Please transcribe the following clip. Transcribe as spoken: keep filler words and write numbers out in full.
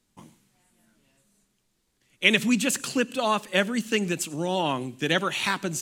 And if we just clipped off everything that's wrong that ever happens